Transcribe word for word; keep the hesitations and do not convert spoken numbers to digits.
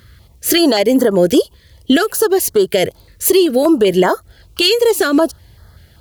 Shri Narendra Modi, Lok Sabha speaker Shri Om Birla, కేంద్ర సామాజిక